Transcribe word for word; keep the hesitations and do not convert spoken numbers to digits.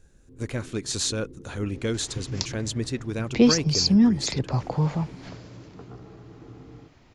The Catholics assert that the Holy Ghost has been transmitted without a break in the priesthood.